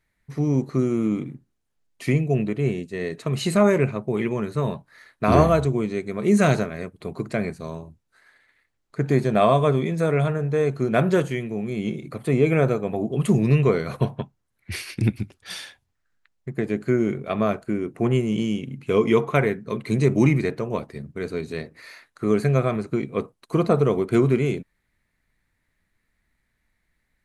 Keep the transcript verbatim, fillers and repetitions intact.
그, 그 주인공들이 이제 처음 시사회를 하고 일본에서 네. 나와가지고 이제 이렇게 막 인사하잖아요. 보통 극장에서. 그때 이제 나와가지고 인사를 하는데 그 남자 주인공이 갑자기 얘기를 하다가 막 엄청 우는 거예요. 그러니까 이제 그 아마 그 본인이 이 여- 역할에 어, 굉장히 몰입이 됐던 것 같아요. 그래서 이제 그걸 생각하면서 그 어, 그렇다더라고요. 배우들이